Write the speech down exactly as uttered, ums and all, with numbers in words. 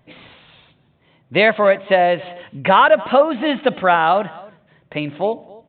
Therefore it says, God opposes the proud, painful,